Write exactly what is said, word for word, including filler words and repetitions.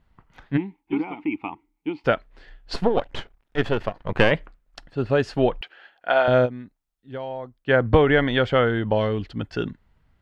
Mm, just det. FIFA. Just det. Svårt i FIFA. Okej. Okay. FIFA är svårt. Um, jag börjar med, jag kör ju bara Ultimate Team.